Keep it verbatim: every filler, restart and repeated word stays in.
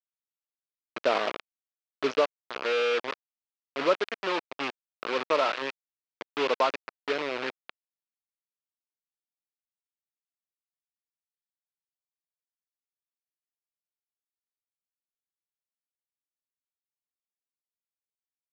بتاع بالضبط آآ الواد ده شكله جديد، هو اللي طالع إيه في الصورة بعد كريستيانو وميسي.